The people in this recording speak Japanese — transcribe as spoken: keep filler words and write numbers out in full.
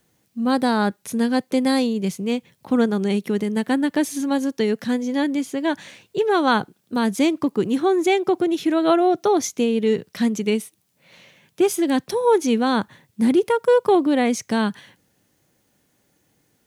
まだつながってないですね。コロナの影響でなかなか進まずという感じなんですが、今はまあ全国、日本全国に広がろうとしている感じです。ですが当時は成田空港ぐらいしか